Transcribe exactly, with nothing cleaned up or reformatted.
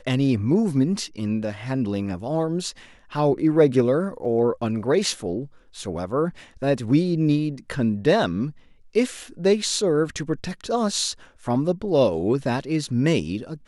any movement in the handling of arms, how irregular or ungraceful soever, that we need condemn, if they serve to protect us from the blow that is made